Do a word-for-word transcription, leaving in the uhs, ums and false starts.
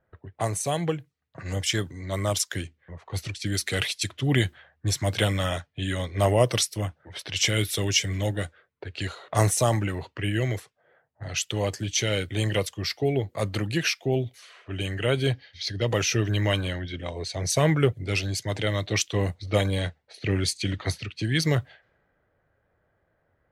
такой ансамбль. Вообще на Нарской в конструктивистской архитектуре, несмотря на ее новаторство, встречаются очень много таких ансамблевых приемов, что отличает Ленинградскую школу от других школ. В Ленинграде всегда большое внимание уделялось ансамблю, даже несмотря на то, что здания строились в стиле конструктивизма.